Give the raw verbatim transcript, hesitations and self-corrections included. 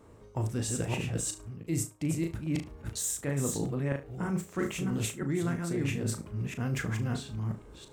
of this session is deep, scalable, and frictionless realization and trust.